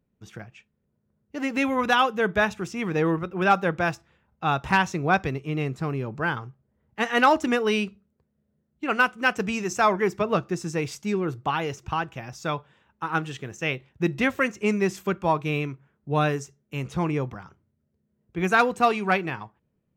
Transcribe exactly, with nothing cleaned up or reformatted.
the stretch. Yeah, they, they were without their best receiver. They were without their best uh, passing weapon in Antonio Brown. And, and ultimately, you know, not, not to be the sour grapes, but look, this is a Steelers biased podcast, so I'm just going to say it. The difference in this football game was Antonio Brown. Because I will tell you right now,